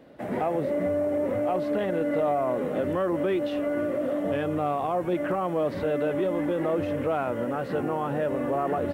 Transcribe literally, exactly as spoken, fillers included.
I was I was staying at uh, at Myrtle Beach, and uh, R B Cromwell said, "Have you ever been to Ocean Drive?" And I said, "No, I haven't, but I'd like to